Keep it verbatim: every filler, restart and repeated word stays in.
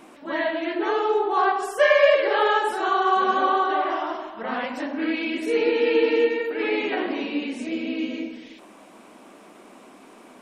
Well, you know what sailors are, bright and breezy, free and easy.